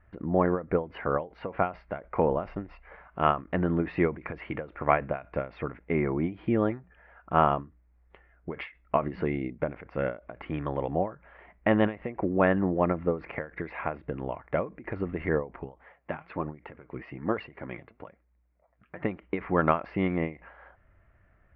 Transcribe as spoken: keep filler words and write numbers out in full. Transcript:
Moira builds her ult so fast, that Coalescence, um, and then Lucio because he does provide that uh, sort of AoE healing, um, which obviously benefits a, a team a little more. And then I think when one of those characters has been locked out because of the hero pool, that's when we typically see Mercy coming into play. I think if we're not seeing a